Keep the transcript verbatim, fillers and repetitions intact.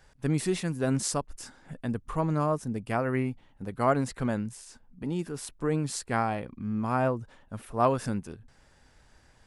The musicians then supped, and the promenades and the gallery and the gardens commenced, beneath a spring sky, mild and flower-scented.